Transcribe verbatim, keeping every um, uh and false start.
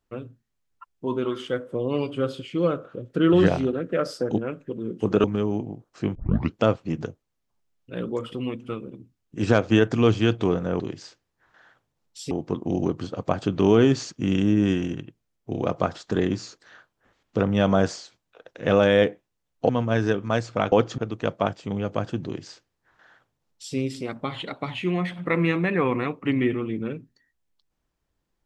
né? Poderoso Chefão, tu já assistiu a, a trilogia, Já. né? Que é a série, O né? Poderoso Poder é o Chefão. meu filme favorito da vida. É, eu gosto muito também. E já vi a trilogia toda, né? O dois. Sim. O, o, epi- a parte dois e o- a parte três. Pra mim, a mais. Ela é uma, mas é mais fraca, ótima do que a parte um e a parte dois. Sim, sim. A parte, a parte um acho que pra mim é a melhor, né? O primeiro ali, né?